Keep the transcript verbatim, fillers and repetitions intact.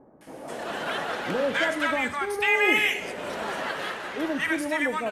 There's W. Stevie! Even Stevie Wonder's got